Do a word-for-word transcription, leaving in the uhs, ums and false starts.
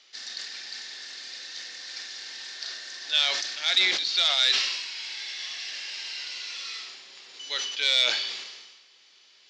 Now, how do you decide what uh,